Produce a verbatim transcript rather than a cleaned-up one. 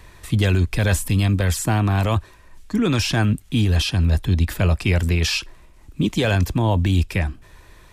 Figyelő keresztény ember számára különösen élesen vetődik fel a kérdés: mit jelent ma a béke?